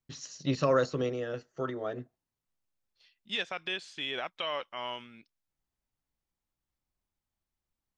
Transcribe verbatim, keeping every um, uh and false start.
You saw WrestleMania forty-one? Yes, I did see it. I thought um